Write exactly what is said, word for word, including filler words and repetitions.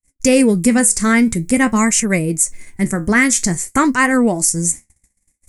Day will give us time to get up our charades, and for Blanche to thump at her waltzes.